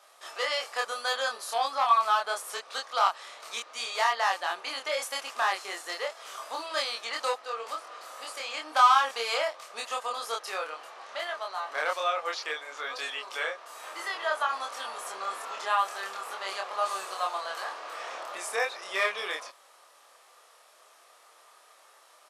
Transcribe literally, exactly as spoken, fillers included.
Ve kadınların son zamanlarda sıklıkla gittiği yerlerden biri de estetik merkezleri. Bununla ilgili doktorumuz Hüseyin Dağar Bey'e mikrofonu uzatıyorum. Merhabalar. Merhabalar, hoş geldiniz öncelikle. Bize biraz anlatır mısınız bu cihazlarınızı ve yapılan uygulamaları? Bizler yerli üretim